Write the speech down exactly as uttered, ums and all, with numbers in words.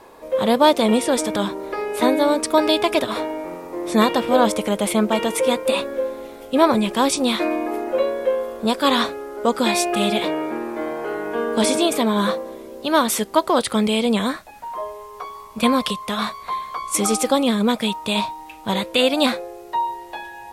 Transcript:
アルバイトでミスをしたと散々落ち込んでいたけど、その後フォローしてくれた先輩と付き合って、今もにゃかうしにゃ。にゃから僕は知っている。ご主人様は今はすっごく落ち込んでいるにゃ。でもきっと数日後にはうまくいって笑っているにゃ。